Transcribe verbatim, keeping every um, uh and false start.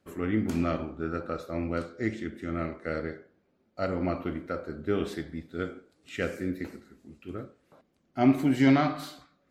Florin Budnaru, de data asta un băiat excepțional care are o maturitate deosebită și atenție către cultură. Am fuzionat